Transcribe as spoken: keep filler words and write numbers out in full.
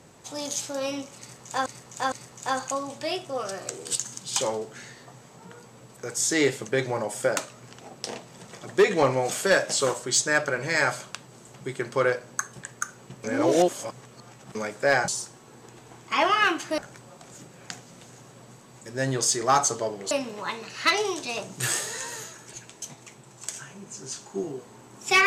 We put a, a, a whole big one. So, let's see if a big one will fit. A big one won't fit, so if we snap it in half, we can put it in a wolf like that. I want to put... And then you'll see lots of bubbles. In one hundred. Science is cool.